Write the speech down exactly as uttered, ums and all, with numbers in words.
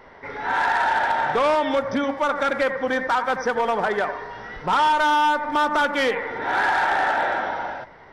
दो मुट्ठी ऊपर करके पूरी ताकत से बोलो भाइयों, भारत माता की।